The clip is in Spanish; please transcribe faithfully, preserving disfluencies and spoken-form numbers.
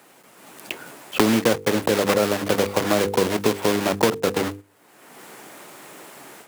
Su única experiencia laboral antes de formar Eskorbuto fue una corta temporada.